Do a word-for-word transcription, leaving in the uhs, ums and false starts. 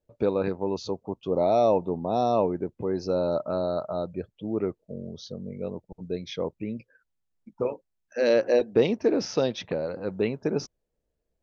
pela Revolução Cultural do Mao e depois a, a, a abertura com, se não me engano, com Deng Xiaoping. Então, é, é bem interessante, cara. É bem interessante.